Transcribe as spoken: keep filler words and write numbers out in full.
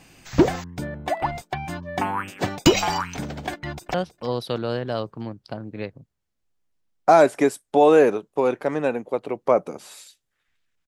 ¿O solo de lado como un cangrejo? Ah, es que es poder, poder caminar en cuatro patas.